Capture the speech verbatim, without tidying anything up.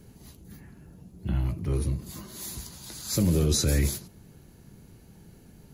No, it doesn't. Some of those say